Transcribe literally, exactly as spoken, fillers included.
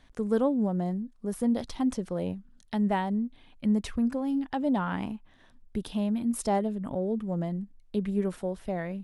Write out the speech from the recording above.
The little woman listened attentively, and then, in the twinkling of an eye, became, instead of an old woman, a beautiful fairy.